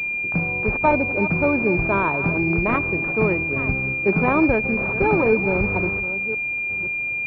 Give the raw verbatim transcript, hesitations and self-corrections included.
Despite its imposing size and massive storage room, the Crown Berkeley still weighs in at its